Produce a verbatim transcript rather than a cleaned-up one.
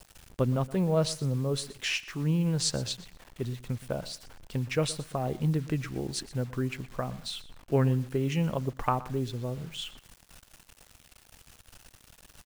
But nothing less than the most extreme necessity, it is confessed, can justify individuals in a breach of promise, or an invasion of the properties of others.